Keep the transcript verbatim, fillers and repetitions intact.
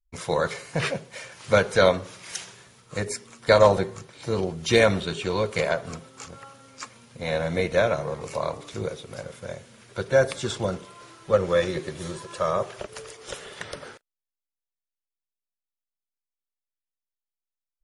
for it. But um, it's got all the little gems that you look at, and, and I made that out of a bottle too, as a matter of fact. But that's just one one way you could do the top.